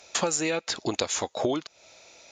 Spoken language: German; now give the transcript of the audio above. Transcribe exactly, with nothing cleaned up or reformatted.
versehrt, unter verkohlt